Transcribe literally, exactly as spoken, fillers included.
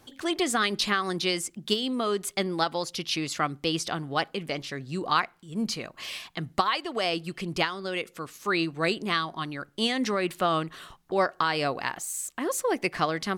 Uniquely designed challenges, game modes, and levels to choose from based on what adventure you are into. And by the way, you can download it for free right now on your Android phone or iOS. I also like the color template.